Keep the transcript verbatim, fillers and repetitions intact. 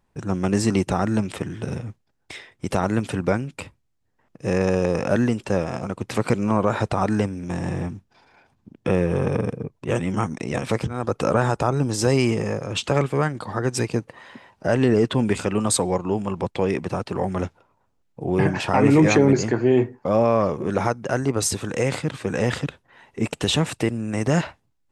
لما نزل يتعلم في ال... يتعلم في البنك. آه قال لي انت، انا كنت فاكر ان انا رايح اتعلم، آه آه يعني مع- يعني فاكر ان انا بت... رايح اتعلم ازاي آه، اشتغل في بنك وحاجات زي كده. قال لي لقيتهم بيخلوني اصور لهم البطايق بتاعه العملاء ومش اعمل عارف لهم ايه شاي اعمل ايه. ونسكافيه. اه لحد قال لي بس في الاخر في الاخر اكتشفت ان ده